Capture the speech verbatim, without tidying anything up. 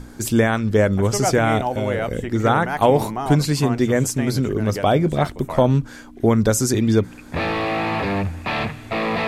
lernen werden. Du hast es ja äh, gesagt, auch künstliche Intelligenzen müssen irgendwas beigebracht bekommen und das ist eben dieser